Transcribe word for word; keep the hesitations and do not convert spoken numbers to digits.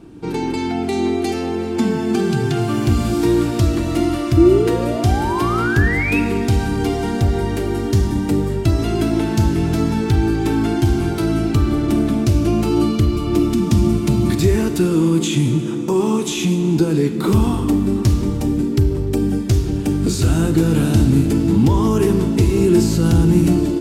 Где-то очень-очень далеко, за горами, морем и лесами,